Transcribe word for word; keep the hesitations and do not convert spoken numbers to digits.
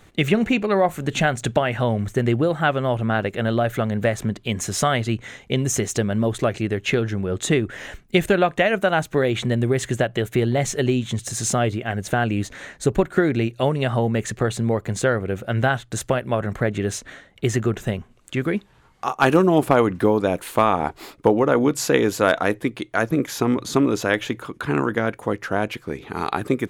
If young people are offered the chance to buy homes, then they will have an automatic and a lifelong investment in society, in the system, and most likely their children will too. If they're locked out of that aspiration, then the risk is that they'll feel less allegiance to society and its values. So put crudely, owning a home makes a person more conservative, and that, despite modern prejudice, is a good thing. Do you agree? I don't know if I would go that far, but what I would say is I, I think I think some some of this I actually kind of regard quite tragically. Uh, I think it